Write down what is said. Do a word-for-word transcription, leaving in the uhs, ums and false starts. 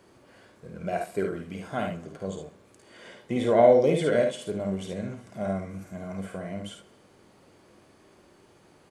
and the math theory behind the puzzle. These are all laser etched, the numbers in, um, and on the frames.